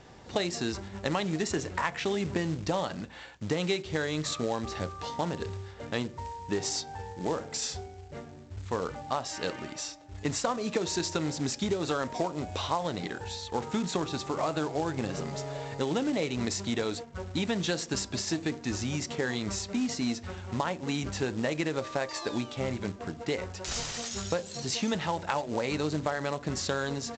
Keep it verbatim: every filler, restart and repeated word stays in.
places, and mind you, this has actually been done. Dengue carrying swarms have plummeted. I mean, this works. For us, at least. In some ecosystems, mosquitoes are important pollinators or food sources for other organisms. Eliminating mosquitoes, even just the specific disease-carrying species, might lead to negative effects that we can't even predict. But does human health outweigh those environmental concerns?